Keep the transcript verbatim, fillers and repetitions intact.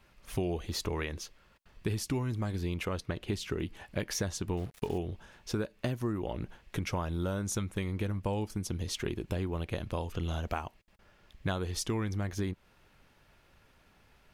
for historians. The Historians magazine tries to make history accessible for all, so that everyone can try and learn something and get involved in some history that they want to get involved and learn about. Now, the Historians magazine